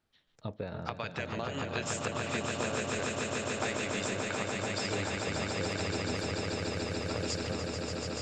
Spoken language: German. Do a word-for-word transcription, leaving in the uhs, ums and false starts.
Ob er, Aber der Mann ist auf jeden Fall eingewiesen im Krankenhaus. alles klar.